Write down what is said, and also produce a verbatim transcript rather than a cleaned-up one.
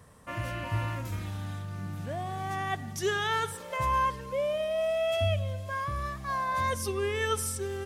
That does not mean my eyes will see.